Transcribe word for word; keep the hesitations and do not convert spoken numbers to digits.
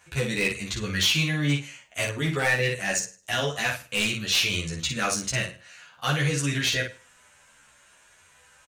pivoted into a machinery and rebranded as L F A Machines in two thousand ten. Under his leadership,